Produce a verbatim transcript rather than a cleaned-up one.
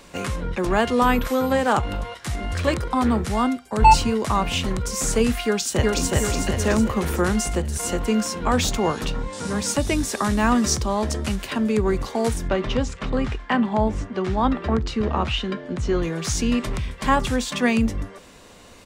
A red light will lit up. Click on a one or two option to save your settings. The tone confirms that the settings are stored. Your settings are now installed and can be recalled by just click and hold the one or two option until your seat, head restraint,